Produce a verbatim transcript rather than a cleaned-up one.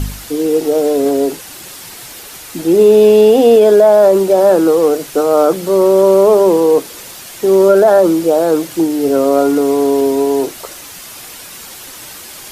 Dilanjanur sogbo sulanjang kiroluk